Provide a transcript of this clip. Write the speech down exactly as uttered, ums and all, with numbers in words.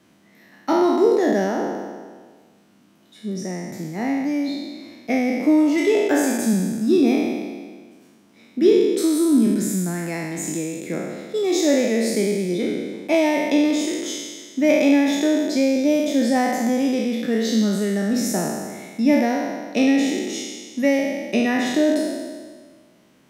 Ama burada da çözeltilerdir. E, konjüge asetin yine bir tuzun yapısından gelmesi gerekiyor. Yine şöyle gösterebilirim. Eğer N H üç ve N H dört C L çözeltileriyle bir karışım hazırlamışsa ya da N H üç ve N H dört